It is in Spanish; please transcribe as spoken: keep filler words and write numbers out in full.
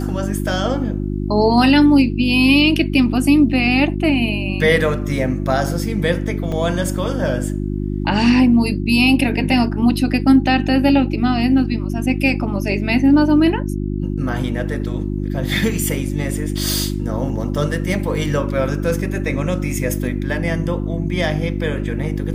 ¿Cómo has estado? Hola, muy bien, qué tiempo sin verte. Pero tiempazo sin verte, ¿cómo van las cosas? Ay, muy bien, creo que tengo mucho que contarte desde la última vez, nos vimos hace que como seis meses más o menos. Imagínate tú, y seis meses, no, un montón de tiempo. Y lo peor de todo es que te tengo noticias, estoy planeando un viaje, pero yo necesito que